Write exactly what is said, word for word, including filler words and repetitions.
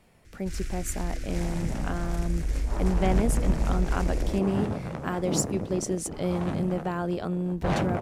Principessa in um, in Venice, in, on Abbot Kinney. Uh, there's a few places in, in the valley on Ventura